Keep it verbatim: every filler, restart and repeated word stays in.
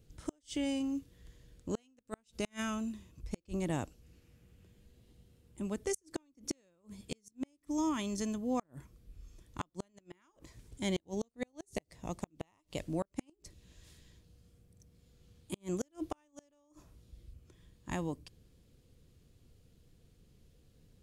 pushing, laying the brush down, picking it up. And what this is going to do is make lines in the water. I'll blend them out and it will look realistic. I'll come back, get more paint, and little by little I will